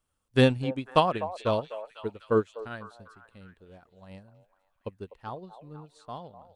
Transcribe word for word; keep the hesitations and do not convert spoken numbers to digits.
Then he bethought himself, for the first time since he came to that land, of the talisman of Solomon,